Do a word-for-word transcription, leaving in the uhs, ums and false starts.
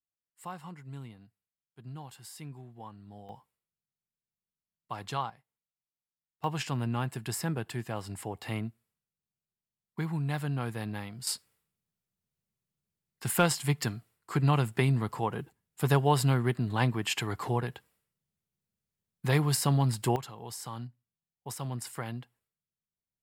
five hundred million, but not a single one more. By Jai. Published on the ninth of December two thousand fourteen. We will never know their names. The first victim could not have been recorded, for there was no written language to record it. They were someone's daughter or son, or someone's friend.